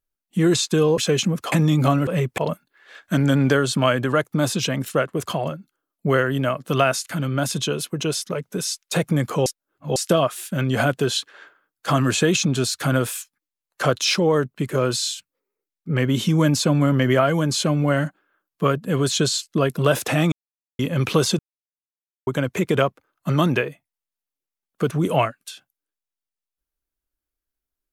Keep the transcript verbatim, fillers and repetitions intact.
You're still in conversation with pending conversation with Colin. And then there's my direct messaging thread with Colin, where, you know, the last kind of messages were just like this technical stuff. And you had this conversation just kind of cut short because maybe he went somewhere, maybe I went somewhere, but it was just like left hanging, implicit. We're going to pick it up on Monday, but we aren't.